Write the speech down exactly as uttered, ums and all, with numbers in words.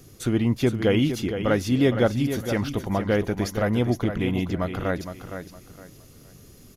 Суверенитет Гаити. Бразилия гордится тем, что помогает этой стране в укреплении демократии.